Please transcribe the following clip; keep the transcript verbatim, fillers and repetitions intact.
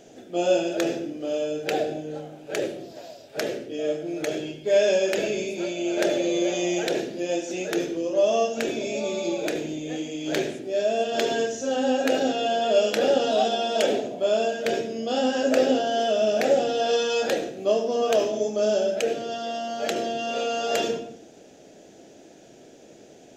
مدد مدد يا ابن الكريم يا سيد إبراهيم يا سلام مدد مدد نظرة ومدد